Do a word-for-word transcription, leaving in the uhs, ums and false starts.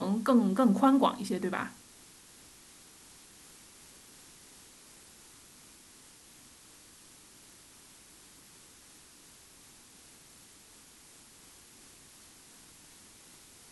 更更宽广一些，对吧？